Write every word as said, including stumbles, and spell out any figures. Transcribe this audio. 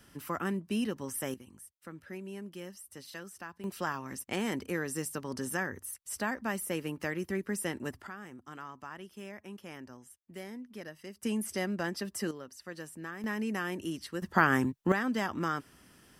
for unbeatable savings. From premium gifts to show-stopping flowers and irresistible desserts, start by saving thirty-three percent with Prime on all body care and candles. Then get a fifteen-stem bunch of tulips for just nine ninety-nine each with Prime. Round out mom